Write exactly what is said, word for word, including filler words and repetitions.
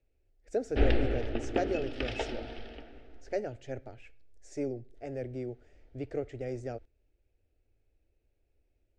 Chcem sa ťa opýtať, skadiaľ je tvoja sila? Skadiaľ čerpáš silu, energiu, vykročiť a ísť ďalej?